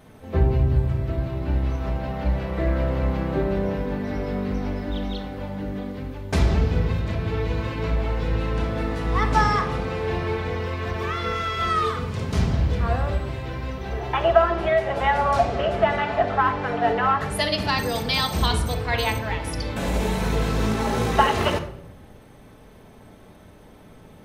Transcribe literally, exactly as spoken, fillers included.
seventy-five-year-old male, possible cardiac arrest.